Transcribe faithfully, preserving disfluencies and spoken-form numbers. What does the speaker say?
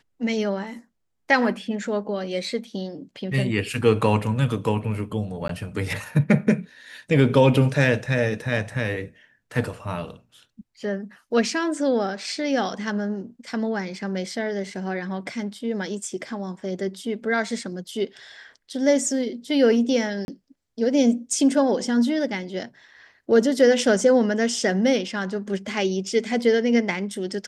没有哎，但我听说过，也是挺评分。那也是个高中，那个高中就跟我们完全不一样，那个高中太太太太太可怕了。真，我上次我室友他们他们晚上没事儿的时候，然后看剧嘛，一起看网飞的剧，不知道是什么剧，就类似于就有一点有点青春偶像剧的感觉。我就觉得，首先我们的审美上就不是太一致，他觉得那个男主就